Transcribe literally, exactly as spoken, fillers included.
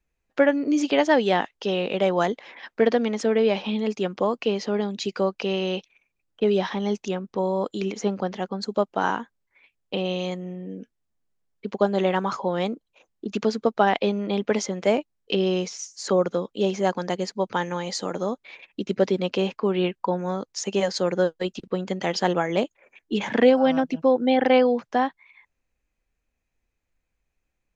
pero ni siquiera sabía que era igual, pero también es sobre viajes en el tiempo, que es sobre un chico que, que viaja en el tiempo y se encuentra con su papá en, tipo cuando él era más joven, y tipo su papá en el presente es sordo, y ahí se da cuenta que su papá no es sordo, y tipo tiene que descubrir cómo se quedó sordo y tipo intentar salvarle. Y es re bueno, Claro. tipo, me re gusta.